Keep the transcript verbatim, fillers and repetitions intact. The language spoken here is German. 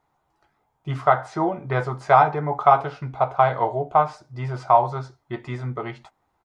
Die Fraktion der Sozialdemokratischen Partei Europas dieses Hauses wird diesem Bericht